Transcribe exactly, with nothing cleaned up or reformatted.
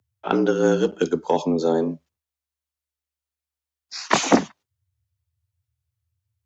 andere Rippe gebrochen sein.